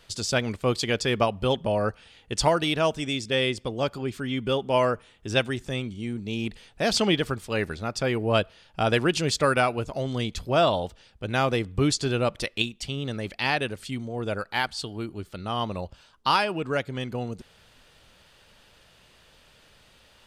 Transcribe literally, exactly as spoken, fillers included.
Just a segment, folks, I got to tell you about Built Bar. It's hard to eat healthy these days, but luckily for you, Built Bar is everything you need. They have so many different flavors, and I'll tell you what, uh, they originally started out with only twelve, but now they've boosted it up to eighteen, and they've added a few more that are absolutely phenomenal. I would recommend going with